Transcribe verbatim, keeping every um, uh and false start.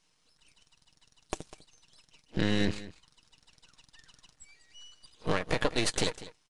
Hmm. Right, pick up these clips.